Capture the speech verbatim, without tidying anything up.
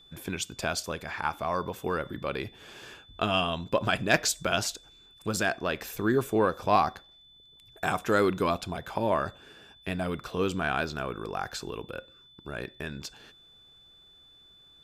finished the test like a half hour before everybody. Um, but my next best was at like three or four o'clock after I would go out to my car and I would close my eyes and I would relax a little bit, right? And